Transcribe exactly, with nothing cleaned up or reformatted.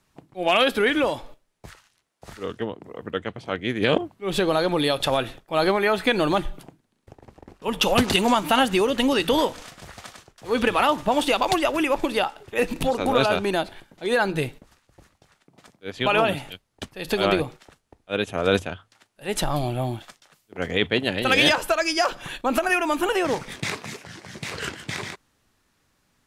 ¿Cómo van a destruirlo? ¿Pero qué, ¿Pero qué ha pasado aquí, tío? No sé, con la que hemos liado, chaval. Con la que hemos liado es que es normal. ¡Oh, chaval! Tengo manzanas de oro, tengo de todo. Voy preparado. Vamos ya, vamos ya, Willy, vamos ya. Por culo las minas. Aquí delante. Vale, vale. Estoy vale, contigo. Vale. A la derecha, a la derecha. A la derecha, vamos, vamos. Pero que hay peña ahí. Están aquí ¿eh? ya, están aquí ya. Manzana de oro, manzana de oro.